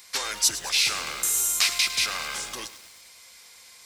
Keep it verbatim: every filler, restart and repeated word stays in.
Try and take my shine, shine, cause